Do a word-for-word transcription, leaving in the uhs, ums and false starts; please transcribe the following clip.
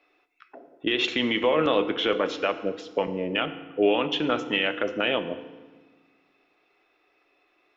Jeśli mi wolno odgrzebać dawne wspomnienia, łączy nas niejaka znajomość.